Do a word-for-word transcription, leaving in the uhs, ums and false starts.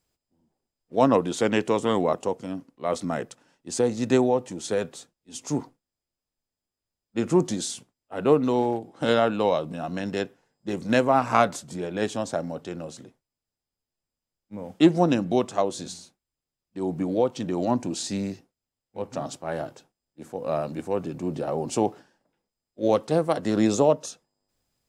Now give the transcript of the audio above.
one of the senators, when we were talking last night, he said, Jide, what you said is true. The truth is, I don't know how the law has been amended. They've never had the election simultaneously. No. Even in both houses, they will be watching. They want to see what transpired before, uh, before they do their own. So whatever the result